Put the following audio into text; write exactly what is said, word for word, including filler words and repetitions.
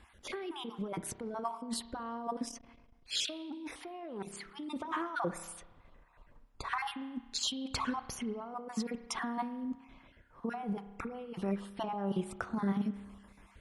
Shiny webs blows balls, shady fairies weave the house. Tiny treetops rose with time, where the braver fairies climb.